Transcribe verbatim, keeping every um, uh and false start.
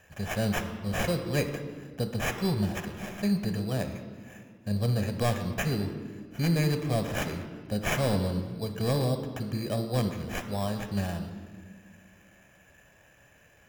The descent was so great that the schoolmaster fainted away, and when they had brought him to, he made a prophecy that Solomon would grow up to be a wondrous wise man.